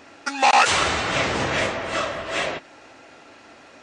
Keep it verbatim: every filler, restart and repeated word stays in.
Mark.